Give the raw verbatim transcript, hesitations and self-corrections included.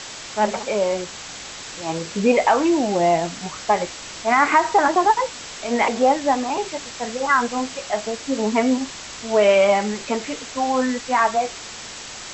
فرق آه، يعني كبير قوي ومختلف. يعني انا حاسه مثلا ان اجيال زمان كانت التربيه عندهم شيء اساسي مهم، وكان في اصول، في عادات